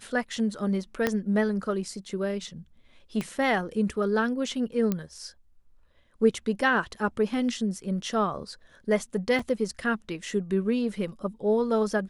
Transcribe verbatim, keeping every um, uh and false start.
reflections on his present melancholy situation, he fell into a languishing illness, which begat apprehensions in Charles lest the death of his captive should bereave him of all those advantages